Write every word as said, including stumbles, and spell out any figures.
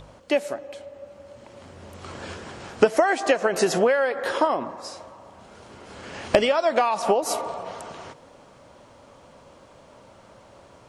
different. The first difference is where it comes. In the other Gospels,